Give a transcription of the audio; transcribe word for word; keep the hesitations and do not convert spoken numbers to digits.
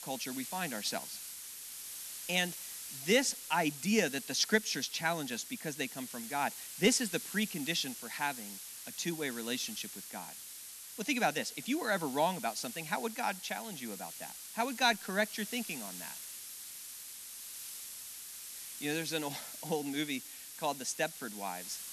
culture we find ourselves. And this idea that the scriptures challenge us because they come from God, this is the precondition for having a two-way relationship with God. Well, think about this. If you were ever wrong about something, how would God challenge you about that? How would God correct your thinking on that? You know, there's an old, old movie called The Stepford Wives.